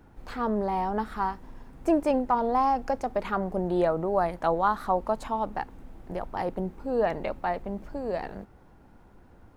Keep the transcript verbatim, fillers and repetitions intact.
ทำแล้วนะคะจริงๆตอนแรกก็จะไปทำคนเดียวด้วยแต่ว่าเขาก็ชอบแบบเดี๋ยวไปเป็นเพื่อนเดี๋ยวไปเป็นเพื่อน